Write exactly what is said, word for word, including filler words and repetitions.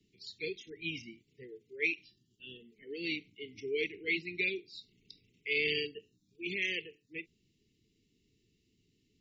Goats were easy. They were great. Um, I really enjoyed raising goats. And we had maybe